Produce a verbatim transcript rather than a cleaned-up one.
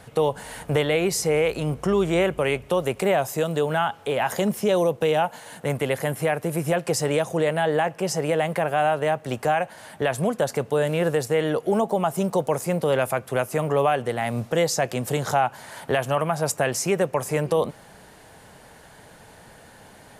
de ley se incluye el proyecto de creación de una eh, agencia europea de inteligencia artificial que sería, Juliana, la que sería la encargada de aplicar las multas que pueden ir desde el uno coma cinco por ciento de la facturación global de la empresa que infrinja las normas hasta el siete por ciento.